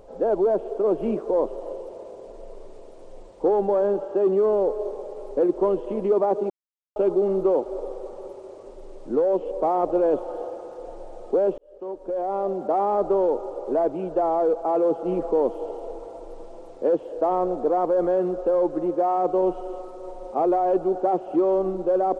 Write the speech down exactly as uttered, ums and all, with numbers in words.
de vuestros hijos, como enseñó el Concilio Vaticano segundo, los padres, puesto que han dado la vida a, a los hijos, están gravemente obligados a la educación de la